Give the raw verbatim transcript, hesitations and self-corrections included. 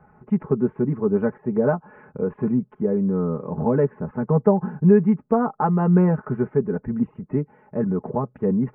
Titre de ce livre de Jacques Ségala, euh, celui qui a une Rolex à cinquante ans, « Ne dites pas à ma mère que je fais de la publicité, elle me croit pianiste